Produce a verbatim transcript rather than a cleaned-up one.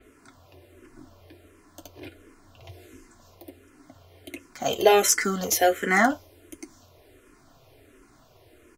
Okay, last cool itself for now.